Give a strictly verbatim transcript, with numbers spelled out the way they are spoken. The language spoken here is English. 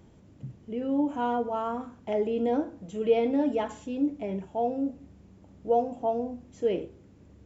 Lui Hah Wah Elena Juliana Yasin and Hong Wong Hong Suen